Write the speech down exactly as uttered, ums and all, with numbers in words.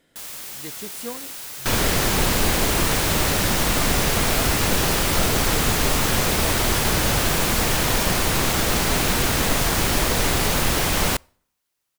di eccezioni.